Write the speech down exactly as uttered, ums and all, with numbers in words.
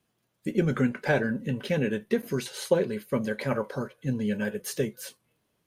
The immigrant pattern in Canada differs slightly from their counterpart in the United States.